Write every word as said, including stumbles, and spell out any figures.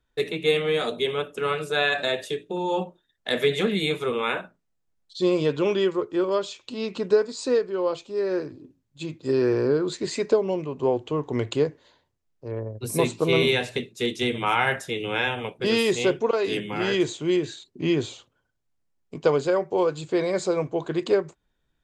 Sei que Game, Game of Thrones é, é tipo. É, vem de um livro, não é? Sim, é de um livro. Eu acho que, que deve ser, viu? Eu acho que é, de, é, eu esqueci até o nome do, do autor, como é que é. Não sei Nossa, o tá que, na- acho que é J J. Martin, não é? Uma coisa Isso, é assim. por J. aí. Martin. Isso, isso, isso. Então, mas é um pouco, a diferença é um pouco ali que é